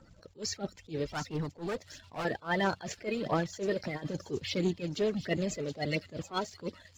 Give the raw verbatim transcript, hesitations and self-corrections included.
उस वक्त की वफाकी हुकूमत और आला अस्करी और सिविल क़यादत को शरीक जुर्म करने से मुतल्लिक़ दरख्वास्त को